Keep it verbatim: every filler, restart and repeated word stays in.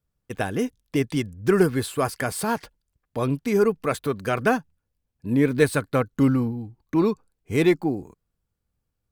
नेताले त्यति दृढ विश्वासका साथ पङ्क्तिहरू प्रस्तुत गर्दा निर्देशक त टुलुटुलु हेरेको।